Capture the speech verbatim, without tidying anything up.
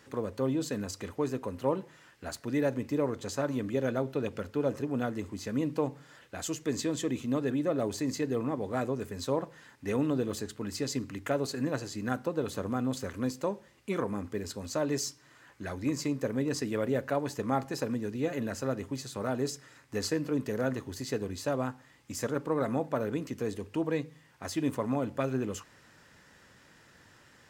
probatorios en las que el juez de control las pudiera admitir o rechazar y enviar el auto de apertura al tribunal de enjuiciamiento. La suspensión se originó debido a la ausencia de un abogado defensor de uno de los expolicías implicados en el asesinato de los hermanos Ernesto y Román Pérez González. La audiencia intermedia se llevaría a cabo este martes al mediodía en la sala de juicios orales del Centro Integral de Justicia de Orizaba y se reprogramó para el veintitrés de octubre, así lo informó el padre de los